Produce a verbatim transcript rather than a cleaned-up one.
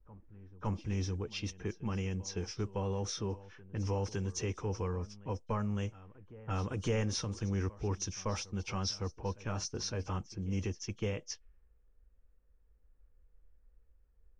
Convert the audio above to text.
companies of which he's put money into football, also involved in the takeover of, of Burnley. Um, again, something we reported first in the Transfer podcast, that Southampton needed to get